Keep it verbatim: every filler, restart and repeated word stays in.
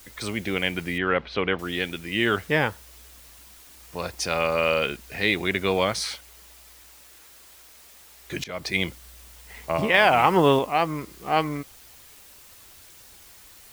because we do an end of the year episode every end of the year. Yeah. But, uh, hey, way to go, us. Good job, team. Uh, yeah, I'm a little, I'm, I'm,